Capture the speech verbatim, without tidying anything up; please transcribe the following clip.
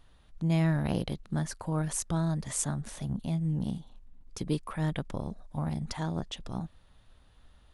narrated must correspond to something in me to be credible or intelligible.